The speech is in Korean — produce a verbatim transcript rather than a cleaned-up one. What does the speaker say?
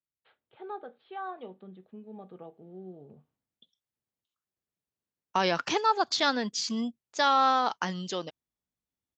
캐나다 치안이 어떤지 궁금하더라고. 아, 야, 캐나다 치아는 진짜 안전해.